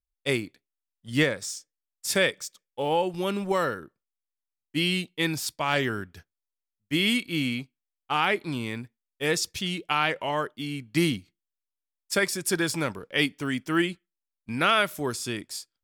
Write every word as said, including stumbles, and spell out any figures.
eight. Yes, text all one word. Be inspired. B E I N S P I R E D. Text it to this number, eight three three, nine four six,